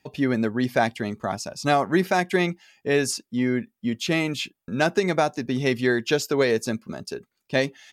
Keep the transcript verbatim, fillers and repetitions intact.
help you in the refactoring process. Now, refactoring is you you change nothing about the behavior, just the way it's implemented. Okay.